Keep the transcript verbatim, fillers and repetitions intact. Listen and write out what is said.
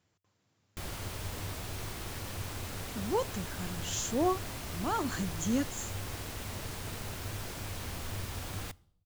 Вот и хорошо, молодец.